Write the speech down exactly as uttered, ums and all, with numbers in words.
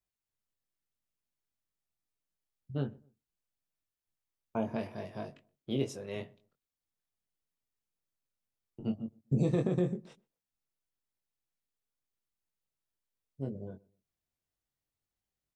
うん。はいはいはいはい。いいですよね。うん。うんうん。